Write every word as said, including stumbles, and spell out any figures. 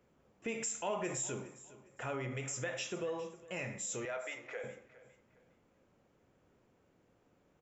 Pig's organ soup, curry mixed vegetable, and soya bean curry.